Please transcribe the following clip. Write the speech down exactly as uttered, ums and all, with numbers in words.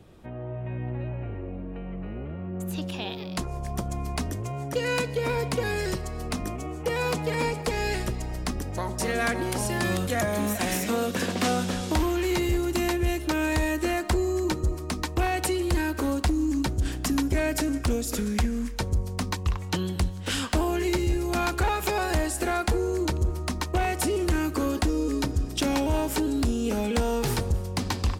Ticket. Yeah, yeah, yeah. Yeah, yeah, yeah. Until I need some, yeah. Oh, oh, only you, they make my head they cool. What did I go do to get too close to you? Mm. Only you, I call for extra cool. What did I go do? Show off me your love.